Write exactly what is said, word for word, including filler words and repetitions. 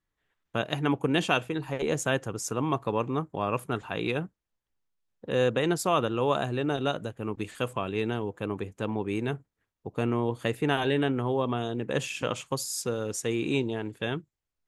فاحنا ما كناش عارفين الحقيقة ساعتها، بس لما كبرنا وعرفنا الحقيقة آه، بقينا سعداء، اللي هو اهلنا لا ده كانوا بيخافوا علينا وكانوا بيهتموا بينا وكانوا خايفين علينا ان هو ما نبقاش اشخاص آه، سيئين يعني، فاهم.